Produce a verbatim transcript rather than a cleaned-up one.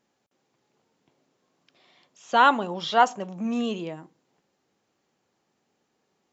самый ужасный в мире